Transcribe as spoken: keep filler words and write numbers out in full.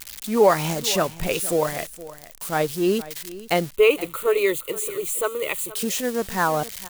"Your head shall pay for it," cried he, and bade the courtiers instantly summon the executioner to the palace.